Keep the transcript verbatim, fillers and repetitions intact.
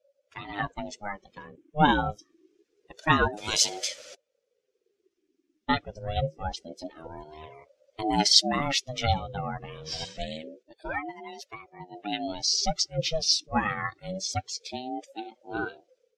I don't know if things were at the time. Well, it probably wasn't. Back with the reinforcements an hour later, and they smashed the jail door down with a beam. According to the newspaper, the beam was six inches square and sixteen feet long.